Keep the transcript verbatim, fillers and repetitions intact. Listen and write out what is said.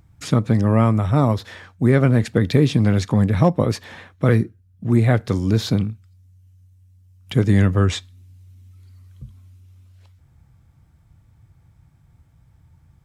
something around the house, we have an expectation that it's going to help us, but we have to listen to the universe.